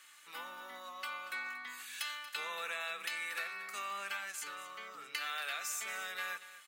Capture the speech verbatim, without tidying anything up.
por abrir el corazón a la sana.